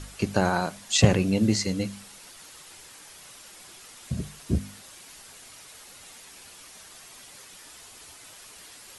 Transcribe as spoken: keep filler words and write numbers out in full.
kita sharingin di sini.